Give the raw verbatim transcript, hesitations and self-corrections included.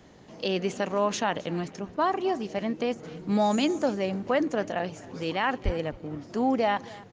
eh, desarrollar en nuestros barrios diferentes momentos de encuentro a través del arte, de la cultura,